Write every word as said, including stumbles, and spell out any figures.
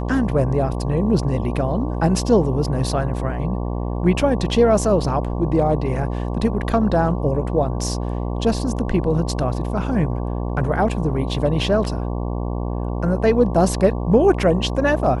And when the afternoon was nearly gone, and still there was no sign of rain, we tried to cheer ourselves up with the idea that it would come down all at once, just as the people had started for home, and were out of the reach of any shelter, and that they would thus get more drenched than ever.